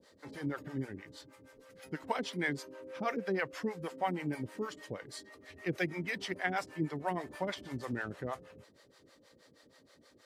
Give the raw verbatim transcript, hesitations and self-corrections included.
within their communities. The question is, how did they approve the funding in the first place? If they can get you asking the wrong questions, America,